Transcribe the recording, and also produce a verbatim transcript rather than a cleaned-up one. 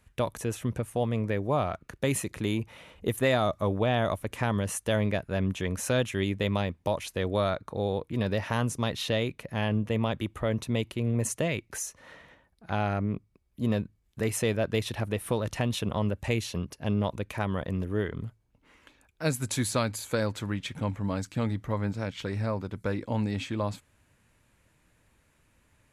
doctors from performing their work. Basically, if they are aware of a camera staring at them during surgery, they might botch their work, or, you know, their hands might shake and they might be prone to making mistakes. Um, you know, they say that they should have their full attention on the patient and not the camera in the room. As the two sides failed to reach a compromise, Gyeonggi Province actually held a debate on the issue last